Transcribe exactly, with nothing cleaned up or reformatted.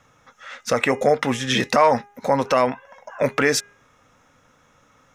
Só que eu compro de digital quando tá um preço